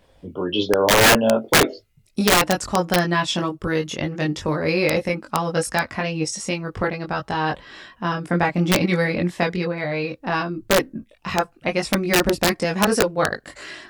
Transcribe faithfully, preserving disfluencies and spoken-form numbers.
bridges they're all in uh, place. Yeah, that's called the National Bridge Inventory. I think all of us got kind of used to seeing reporting about that um, from back in January and February. Um, but have, I guess from your perspective, how does it work?